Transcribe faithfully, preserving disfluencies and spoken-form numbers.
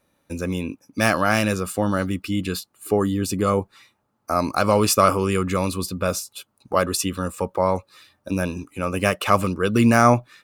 I mean, Matt Ryan as a former M V P just four years ago. Um, I've always thought Julio Jones was the best wide receiver in football. And then, you know, they got Calvin Ridley now,